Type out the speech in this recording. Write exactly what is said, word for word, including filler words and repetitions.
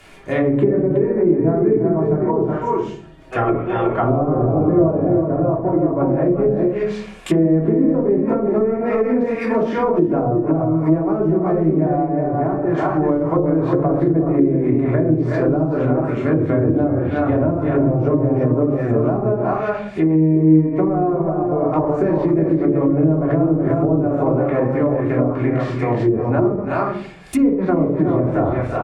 Ε, κύριε Πετρίδη, θα βρείτε να μας ακούς. Καλά, καλά, καλό απόγευμα να έχεις. Και επειδή το βιντεό είναι στη δημοσιότητα, διαβάζουμε για εργάτες που ερχόνται σε επαφή με την κυβέρνηση της Ελλάδας, με τη κυβέρνηση για να εργαζόμενοι εδώ στην Ελλάδα. Τώρα από χθες είδατε και τον ένα μεγάλο τυφώνα των δεκαετιών που είχε πλήξει το Βιετνάμ. Τι έχεις να μας πεις για αυτά?